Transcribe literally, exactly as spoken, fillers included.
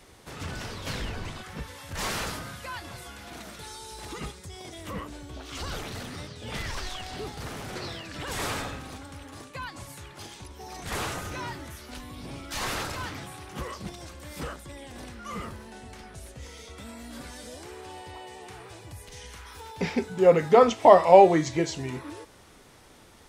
Yo, the guns part always gets me.